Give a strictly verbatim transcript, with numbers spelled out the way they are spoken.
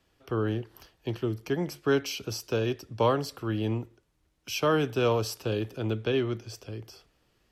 Bury include Kingsbridge Estate, Barnes Green, Sharydale Estate and the Baywood Estate.